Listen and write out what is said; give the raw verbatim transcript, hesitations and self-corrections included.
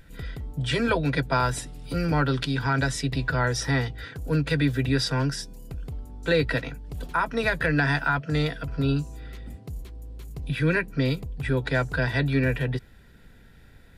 जिन लोगों के पास इन मॉडल की होंडा सिटी कार्स हैं उनके भी वीडियो सॉन्ग्स प्ले करें। तो आपने क्या करना है, आपने अपनी यूनिट में जो कि आपका हेड यूनिट है